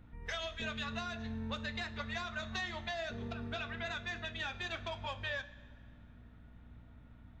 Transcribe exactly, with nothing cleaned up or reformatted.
Quer ouvir a verdade? Você quer que eu me abra? Eu tenho medo. Pela primeira vez na minha vida eu estou com medo.